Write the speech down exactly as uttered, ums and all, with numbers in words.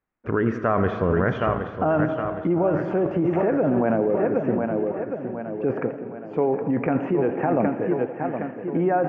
Three-star Michelin Three restaurant. Um, restaurant. He was thirty-seven when I was when I was just got, so you can see the talent. He had